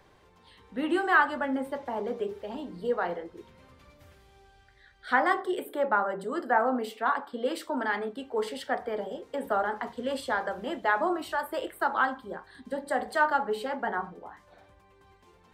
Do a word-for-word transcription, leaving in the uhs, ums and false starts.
Video में आगे बढ़ने से पहले देखते हैं ये वायरल वीडियो। हालांकि इसके बावजूद वैभव मिश्रा अखिलेश को मनाने की कोशिश करते रहे। इस दौरान अखिलेश यादव ने वैभव मिश्रा से एक सवाल किया जो चर्चा का विषय बना हुआ है।